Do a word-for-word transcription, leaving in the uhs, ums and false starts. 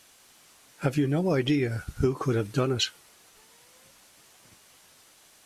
Have you no idea who could have done it?